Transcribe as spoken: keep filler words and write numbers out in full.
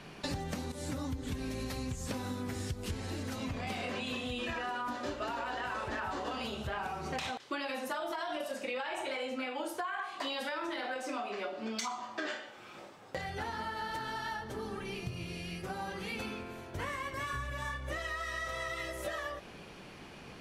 Bueno, que os ha gustado, que os suscribáis, que le deis me gusta y nos vemos en el próximo vídeo.